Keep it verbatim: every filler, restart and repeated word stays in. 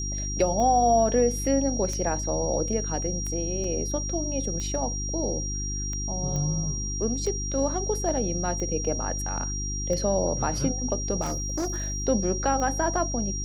영어를 쓰는 곳이라서 어딜 가든지 소통이 좀 쉬웠고 어 음. 음식도 한국 사람 입맛에 되게 맞아. 그래서 음. 맛있는 것도 많고 또 물가가 싸다 보니까